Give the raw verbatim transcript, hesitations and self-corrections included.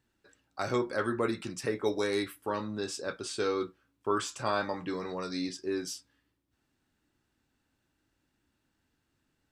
I hope everybody can take away from this episode, first time I'm doing one of these, is